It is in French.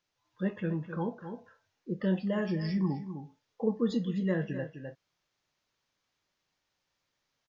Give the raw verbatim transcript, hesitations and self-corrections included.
Brecklenkamp est un village jumeau, composé du village de la